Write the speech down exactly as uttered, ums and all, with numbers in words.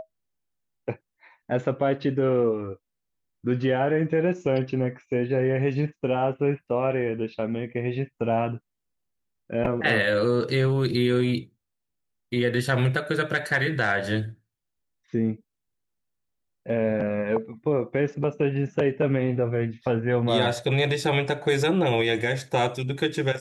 Essa parte do, do diário é interessante, né? Que você já ia registrar a sua história, ia deixar meio que registrado. É, é, É, eu, eu, eu ia deixar muita coisa pra caridade. sim. É, eu, pô, eu penso bastante nisso aí também, talvez, de fazer E uma. acho que eu não ia deixar muita coisa, não. Eu ia gastar tudo que eu tivesse